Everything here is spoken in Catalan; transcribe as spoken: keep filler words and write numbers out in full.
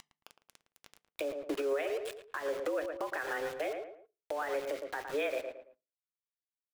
Es llueix a les dues bocamànigues o a les espatlleres.